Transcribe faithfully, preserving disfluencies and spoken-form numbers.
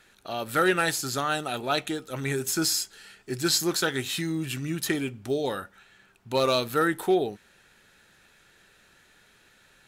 Uh, very nice design. I like it. I mean, it's just, it just looks like a huge mutated boar, but uh, very cool.